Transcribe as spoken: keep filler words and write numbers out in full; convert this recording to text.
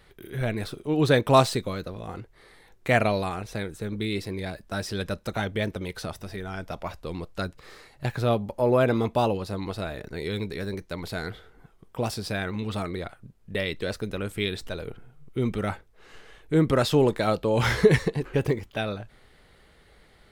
yhden ja usein klassikoita vaan kerrallaan sen, sen biisin, ja, tai sille totta kai pientä miksausta siinä aina tapahtuu, mutta et, ehkä se on ollut enemmän paluu semmoiseen jotenkin tämmöiseen klassiseen musan ja day-työskentelyyn, fiilistelyyn, ympyrä, ympyrä sulkeutuu, jotenkin tälleen.